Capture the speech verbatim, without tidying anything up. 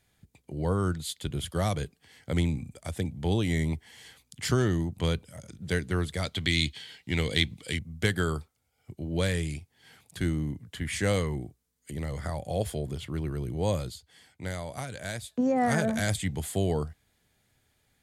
words to describe it. I mean, I think bullying, true, but there there's got to be, you know, a a bigger way to to show, you know, how awful this really really was. Now, I'd asked yeah. I had asked you before